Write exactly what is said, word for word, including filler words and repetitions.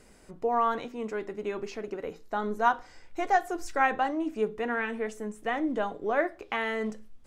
boron. If you enjoyed the video, be sure to give it a thumbs up. Hit that subscribe button if you've been around here since then. Don't lurk, and